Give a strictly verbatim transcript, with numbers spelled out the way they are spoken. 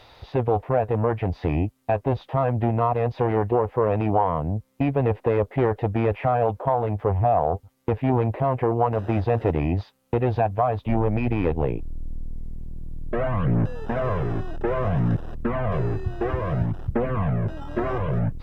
Civil threat emergency. At this time, do not answer your door for anyone, even if they appear to be a child calling for help. If you encounter one of these entities, it is advised you immediately run, run, run, run, run, run, run.